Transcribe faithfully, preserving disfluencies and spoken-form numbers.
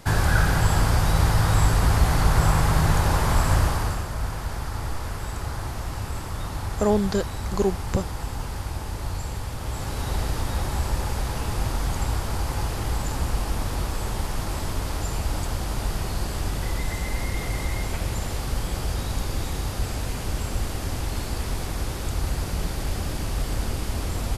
Ронда группа.